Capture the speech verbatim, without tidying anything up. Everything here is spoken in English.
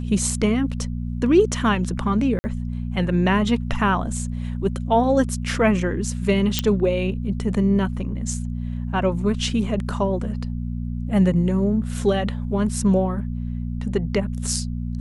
he stamped three times upon the earth, and the magic palace, with all its treasures, vanished away into the nothingness out of which he had called it, and the gnome fled once more to the depths